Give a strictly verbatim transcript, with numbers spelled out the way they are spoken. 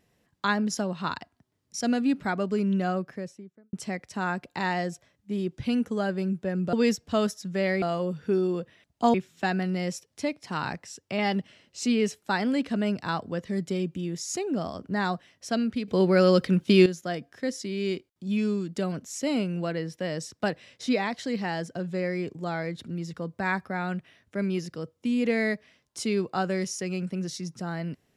I'm So Hot. Some of you probably know Chrissy from TikTok as the pink-loving bimbo. Always posts very low who always feminist TikToks, and she is finally coming out with her debut single. Now, some people were a little confused, like, Chrissy, you don't sing, what is this? But she actually has a very large musical background, from musical theater to other singing things that she's done.